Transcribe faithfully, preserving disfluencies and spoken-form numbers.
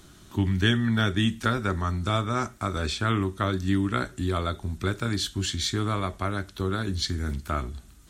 Condemna dita demandada a deixar el local lliure i a la completa disposició de la part actora incidental.